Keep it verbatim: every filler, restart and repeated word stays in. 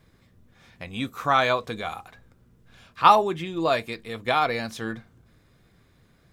and you cry out to God. How would you like it if God answered